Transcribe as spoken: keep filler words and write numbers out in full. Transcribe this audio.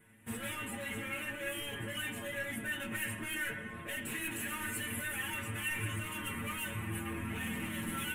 And Tim Johnson for House Max is on the front.